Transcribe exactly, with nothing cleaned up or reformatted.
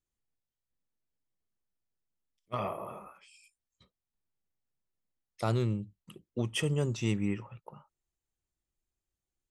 아, 나는 오천 년 뒤의 미래로 갈 거야.